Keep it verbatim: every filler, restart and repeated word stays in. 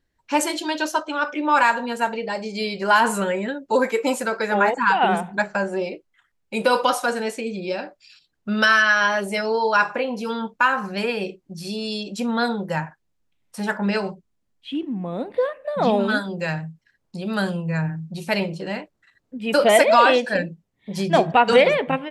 Recentemente eu só tenho aprimorado minhas habilidades de, de lasanha, porque tem sido a coisa mais rápida Opa! para fazer. Então eu posso fazer nesse dia. Mas eu aprendi um pavê de, de manga. Você já comeu? De manga, De não. manga. De manga. Diferente, né? Tu- Você gosta Diferente. de, de, Não, de pavê, tudo? pavê,